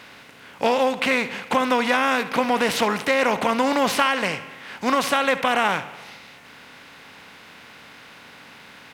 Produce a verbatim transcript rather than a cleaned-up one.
O, o que cuando ya como de soltero, cuando uno sale, uno sale para